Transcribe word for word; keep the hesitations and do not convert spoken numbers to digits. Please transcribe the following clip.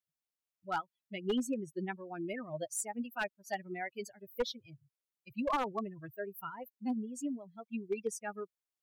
Well, magnesium is the number one mineral that seventy-five percent of Americans are deficient in. If you are a woman over thirty-five, magnesium will help you rediscover